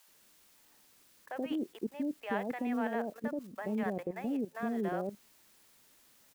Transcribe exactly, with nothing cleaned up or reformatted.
कभी कभी इतने इतने प्यार प्यार करने करने वाला वाला मतलब मतलब बन बन जाते जाते हैं हैं ना, ना इतना इतना लव लव